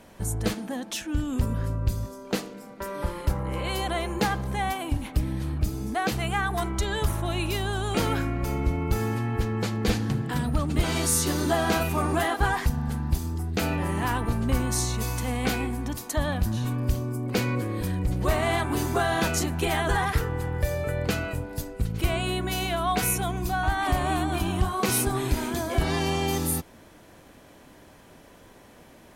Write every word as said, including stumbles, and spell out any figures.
Tell the truth. It ain't nothing, nothing I won't do for you. I will miss your love forever. I will miss your tender touch. When we were together, you gave me all so much. Gave me all so much. It's